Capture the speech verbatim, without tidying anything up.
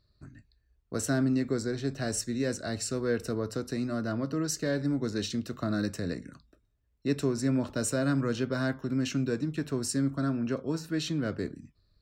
واسه همین یه گزارش تصویری از عکس‌ها و ارتباطات این آدما درست کردیم و گذاشتیم تو کانال تلگرام. یه توضیح مختصر هم راجع به هر کدومشون دادیم که توصیه میکنم اونجا عضو بشین و ببینید.